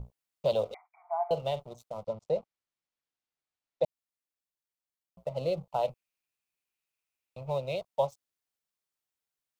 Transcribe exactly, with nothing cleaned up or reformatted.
चलो एक मैं पूछता हूँ तुमसे। पहले भारत इन्होंने ऑस